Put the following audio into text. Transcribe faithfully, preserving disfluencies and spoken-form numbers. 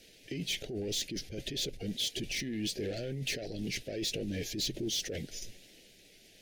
Each course gives participants to choose their own challenge based on their physical strength.